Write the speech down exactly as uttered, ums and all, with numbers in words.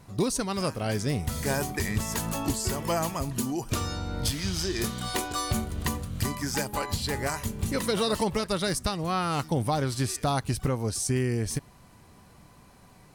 Duas semanas atrás, hein? Cadência, o samba mandou dizer. Quem quiser pode chegar. E o Feijoada Completa já está no ar com vários destaques pra você.